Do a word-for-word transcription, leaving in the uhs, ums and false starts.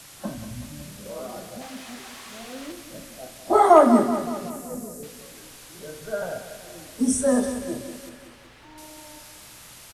Where are you? He said,